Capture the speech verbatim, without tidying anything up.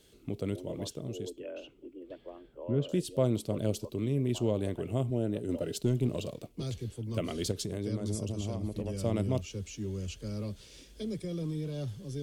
mutta nyt valmista on siis tulossa. Myös Witch-painosta on eostettu niin visuaalien kuin hahmojen ja ympäristöjenkin osalta. Tämän lisäksi ensimmäisen osan hahmot ovat saaneet mat-